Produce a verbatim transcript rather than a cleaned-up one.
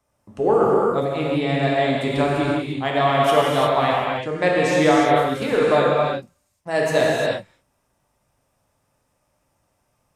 border of Indiana and Kentucky. I know I'm showing off my tremendous geography here, but that's it.